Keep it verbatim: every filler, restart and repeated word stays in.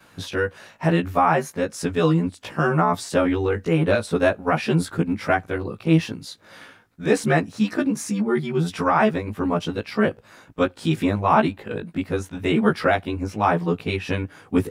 Minister had advised that civilians turn off cellular data so that Russians couldn't track their locations. This meant he couldn't see where he was driving for much of the trip, but Keefe and Lottie could because they were tracking his live location with